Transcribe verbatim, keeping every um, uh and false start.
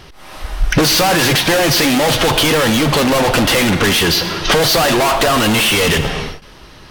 This site is experiencing multiple Keter and Euclid level containment breaches. Full site lockdown initiated.